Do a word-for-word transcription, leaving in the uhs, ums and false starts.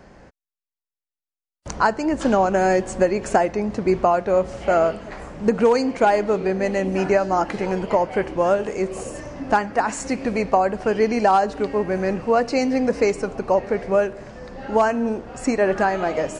I think it's an honor. It's very exciting to be part of uh, the growing tribe of women in media marketing in the corporate world. It's fantastic to be part of a really large group of women who are changing the face of the corporate world, one seat at a time, I guess.